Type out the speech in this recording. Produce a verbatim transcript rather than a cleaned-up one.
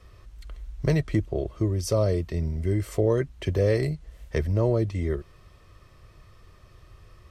Many people who reside in Vieux Fort today have no idea